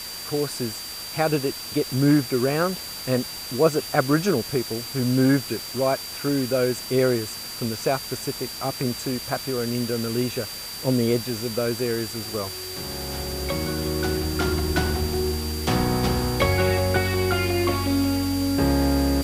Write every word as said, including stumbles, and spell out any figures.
course, is how did it get moved around, and was it Aboriginal people who moved it right through those areas from the South Pacific up into Papua and Indo-Malaysia on the edges of those areas as well.